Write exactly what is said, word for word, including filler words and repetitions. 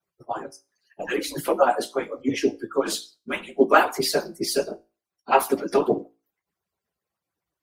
clients. And the reason for that is quite unusual, because when you go back to seventy-seven, after the double,